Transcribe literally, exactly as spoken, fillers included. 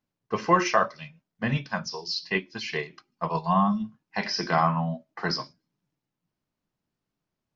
Before sharpening, many pencils take the shape of a long hexagonal prism.